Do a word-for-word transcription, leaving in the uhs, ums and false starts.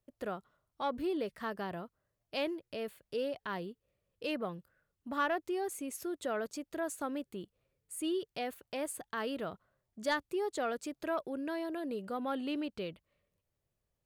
କ୍ଷେତ୍ର ଅଭିଲେଖାଗାର, N F A I ଏବଂ ଭାରତୀୟ ଶିଶୁ ଚଳଚ୍ଚିତ୍ର ସମିତି ସି ଏଫ୍ ଏସ୍ ଆଇ ର ଜାତୀୟ ଚଳଚ୍ଚିତ୍ର ଉନ୍ନୟନ ନିଗମ ଲିମିଟେଡ୍